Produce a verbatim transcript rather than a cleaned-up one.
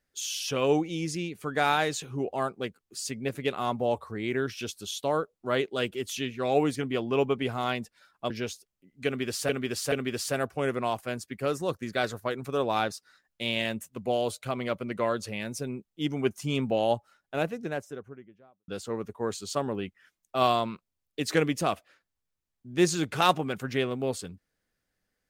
so easy for guys who aren't like significant on-ball creators just to start, right? Like it's just, you're always going to be a little bit behind. I'm just going to be the going to be the going to be the center point of an offense because look, these guys are fighting for their lives and the ball's coming up in the guard's hands. And even with team ball, and I think the Nets did a pretty good job of this over the course of summer league. Um, it's going to be tough. This is a compliment for Jalen Wilson.